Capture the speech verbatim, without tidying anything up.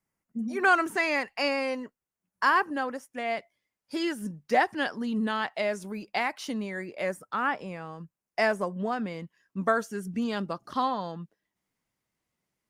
You know what I'm saying? And I've noticed that he's definitely not as reactionary as I am as a woman versus being the calm